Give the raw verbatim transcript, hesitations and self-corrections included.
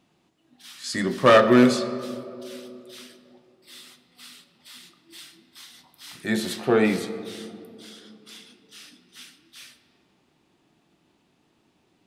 See the progress? This is crazy.